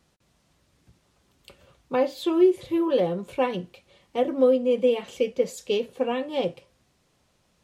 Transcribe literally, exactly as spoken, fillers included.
Mae'r swydd rhywle yn Ffrainc er mwyn iddi allu dysgu Ffrangeg.